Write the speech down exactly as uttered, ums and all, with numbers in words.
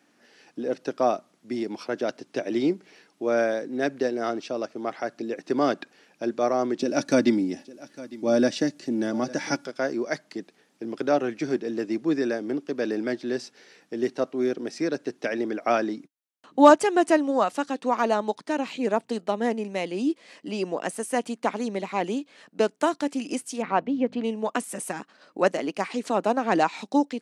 الارتقاء بمخرجات التعليم، ونبدأ الآن إن شاء الله في مرحلة الاعتماد البرامج الأكاديمية. ولا شك أن ما تحقق يؤكد المقدار الجهد الذي بذل من قبل المجلس لتطوير مسيرة التعليم العالي. وتمت الموافقة على مقترح ربط الضمان المالي لمؤسسات التعليم العالي بالطاقة الاستيعابية للمؤسسة، وذلك حفاظا على حقوق